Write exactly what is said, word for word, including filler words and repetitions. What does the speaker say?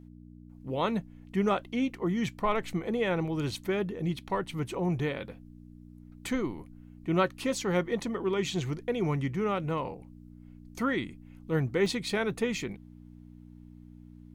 one. Do not eat or use products from any animal that is fed and eats parts of its own dead. two. Do not kiss or have intimate relations with anyone you do not know. three. Learn basic sanitation.